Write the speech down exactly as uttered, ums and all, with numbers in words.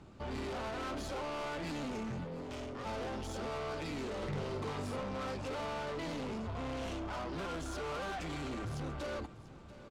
I'm sorry, I am sorry, I don't go from my journey. I'm not sorry to the